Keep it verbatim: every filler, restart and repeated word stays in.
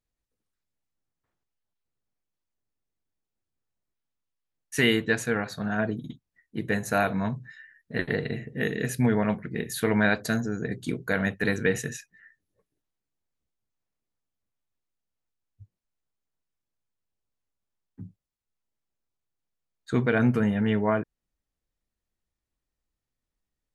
Sí, te hace razonar y, y pensar, ¿no? Eh, eh, es muy bueno porque solo me da chances de equivocarme tres veces. Súper, Anthony, a mí igual.